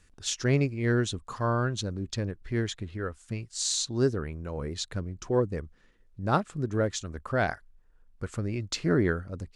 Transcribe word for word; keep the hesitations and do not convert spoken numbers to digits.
The straining ears of Carnes and Lieutenant Pierce could hear a faint slithering noise coming toward them, not from the direction of the crack, but from the interior of the